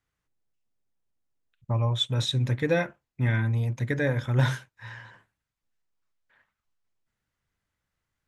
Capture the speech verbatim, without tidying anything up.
خلاص، بس انت كده يعني انت كده خلاص.